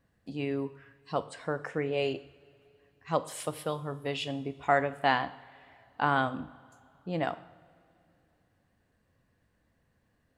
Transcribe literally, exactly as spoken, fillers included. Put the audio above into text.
You helped her create, helped fulfill her vision, be part of that. Um, you know,